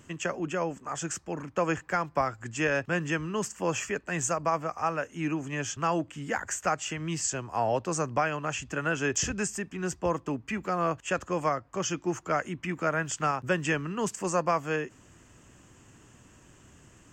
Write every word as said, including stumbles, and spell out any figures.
udziału w naszych sportowych kampach, gdzie będzie mnóstwo świetnej zabawy, ale i również nauki, jak stać się mistrzem. A o to zadbają nasi trenerzy. Trzy dyscypliny sportu, piłka siatkowa, koszykówka i piłka ręczna. Będzie mnóstwo zabawy.